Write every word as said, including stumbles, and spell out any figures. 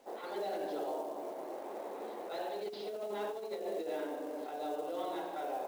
همه در جهاد. بعد میگه چرا نباید برن فلولا نفر